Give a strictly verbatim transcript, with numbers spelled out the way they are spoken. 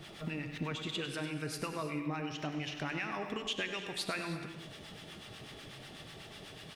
właściciel zainwestował i ma już tam mieszkania, a oprócz tego powstają